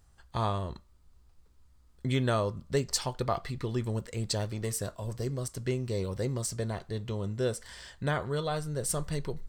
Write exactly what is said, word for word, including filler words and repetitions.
Um, you know, they talked about people leaving with H I V. They said, oh, they must have been gay, or they must have been out there doing this, not realizing that some people